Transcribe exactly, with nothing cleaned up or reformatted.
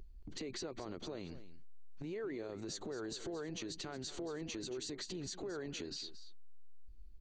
takes up on a plane. The area of the square is four inches times four inches or sixteen square inches.